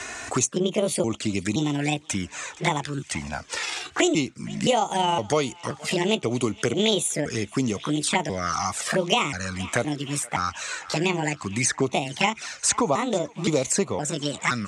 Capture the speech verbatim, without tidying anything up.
questi microsolchi che venivano letti dalla puntina. Quindi io uh, poi ho finalmente avuto il permesso e quindi ho cominciato a, a frugare all'interno di questa, chiamiamola ecco, discoteca, scovando diverse cose che hanno